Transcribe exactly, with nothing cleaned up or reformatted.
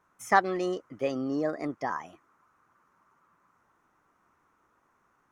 Suddenly they kneel and die.